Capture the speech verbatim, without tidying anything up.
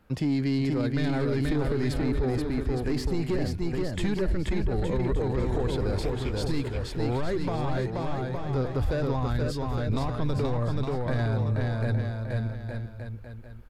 T V, T V like, man, I really feel for these people. These people, they sneak in. Sneak in. Two different people over, over the course of this. Sneak right by the, the Fed lines, knock on the door, and and and and and and